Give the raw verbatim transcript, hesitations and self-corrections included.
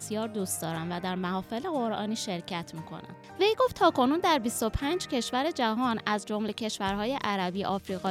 بسیار دوست دارم و در محافل قرآنی شرکت میکنم. وی گفت تاکنون در بیست و پنج کشور جهان از جمله کشورهای عربی، آفریقا،